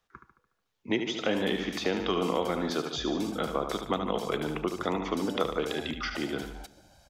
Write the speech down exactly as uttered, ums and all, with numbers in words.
Nebst einer effizienteren Organisation erwartet man auch einen Rückgang von Mitarbeiterdiebstählen.